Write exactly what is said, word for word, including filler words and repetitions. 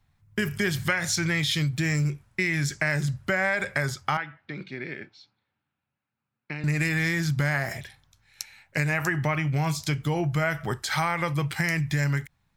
if this vaccination thing is as bad as I think it is. And it, it is bad. And everybody wants to go back. We're tired of the pandemic.